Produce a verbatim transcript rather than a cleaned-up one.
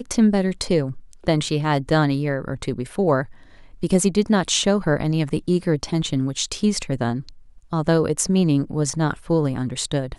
liked him better too than she had done a year or two before, because he did not show her any of the eager attention which teased her then, although its meaning was not fully understood.